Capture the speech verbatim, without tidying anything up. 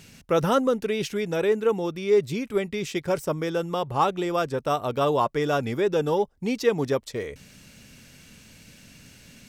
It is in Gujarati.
પ્રધાનમંત્રી શ્રી નરેન્દ્ર મોદીએ જી ટ્વેન્ટી શિખર સંમેલનમાં ભાગ લેવા જતા અગાઉ આપેલા નિવેદનો નીચે મુજબ છે.